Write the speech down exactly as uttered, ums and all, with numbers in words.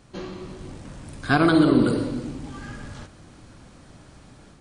കാരണങ്ങളുണ്ട്.